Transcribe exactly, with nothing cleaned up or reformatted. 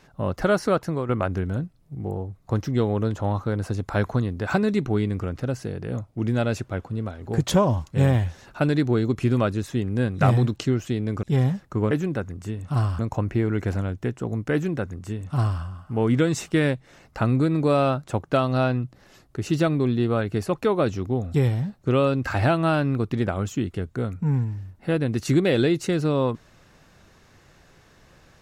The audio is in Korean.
어, 테라스 같은 거를 만들면 뭐 건축 용어로는 정확하게는 사실 발코니인데 하늘이 보이는 그런 테라스여야 돼요. 우리나라식 발코니 말고. 그렇죠. 예. 예. 하늘이 보이고 비도 맞을 수 있는 나무도 예. 키울 수 있는 그런 예. 그걸 빼준다든지 아. 그런 건폐율을 계산할 때 조금 빼준다든지 아. 뭐 이런 식의 당근과 적당한 그 시장 논리와 이렇게 섞여가지고 예. 그런 다양한 것들이 나올 수 있게끔 음. 해야 되는데 지금의 엘에이치에서